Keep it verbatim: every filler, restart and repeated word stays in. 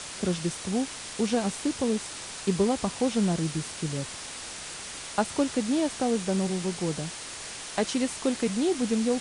к Рождеству уже осыпалась и была похожа на рыбий скелет. А сколько дней осталось до Нового года? А через сколько дней будем елку